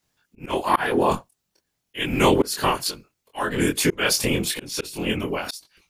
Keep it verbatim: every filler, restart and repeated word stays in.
no Iowa, and no Wisconsin. Arguably the two best teams consistently in the West.